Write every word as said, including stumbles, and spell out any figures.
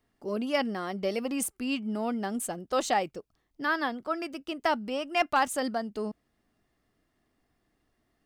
ಕೊರಿಯರ್‌ನ delivery speed ನೋಡ್ ನಂಗ್ ಸಂತೋಷ ಆಯ್ತು. ನಾನ್ ಅನ್ಕೊಂಡಿದ್ಕಿಂತ ಬೇಗ್ನೇ ಪಾರ್ಸಲ್ ಬಂತು.